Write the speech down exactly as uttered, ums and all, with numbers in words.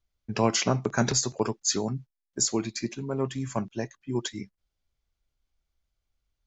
In Deutschland bekannteste Produktion ist wohl die Titelmelodie von Black Beauty.